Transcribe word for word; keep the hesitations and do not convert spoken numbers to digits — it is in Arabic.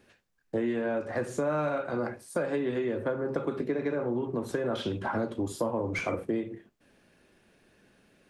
هي تحسها، انا حاسسها هي هي فاهم، انت كنت كده كده مضغوط نفسيا عشان الامتحانات والسهر ومش عارف ايه.